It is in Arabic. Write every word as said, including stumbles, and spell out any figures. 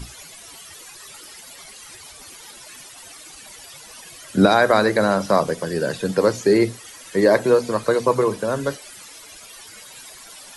لا عيب عليك، انا هساعدك ما تقلقش انت، بس ايه، هي اكل بس محتاجه صبر واهتمام بس.